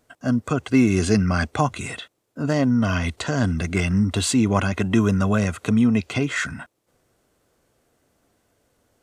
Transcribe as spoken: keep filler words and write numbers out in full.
and put these in my pocket. Then I turned again to see what I could do in the way of communication.